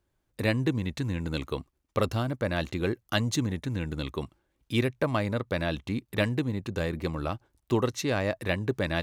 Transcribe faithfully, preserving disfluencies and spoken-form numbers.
രണ്ട് മിനിറ്റ് നീണ്ടുനിൽക്കും, പ്രധാന പെനാൽറ്റികൾ അഞ്ച് മിനിറ്റ് നീണ്ടുനിൽക്കും, ഇരട്ട മൈനർ പെനാൽറ്റി രണ്ട് മിനിറ്റ് ദൈർഘ്യമുള്ള തുടർച്ചയായ രണ്ട് പെനാൽറ്റികൾ